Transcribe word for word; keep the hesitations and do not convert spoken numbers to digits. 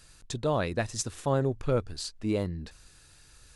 To die, that is the final purpose, the end.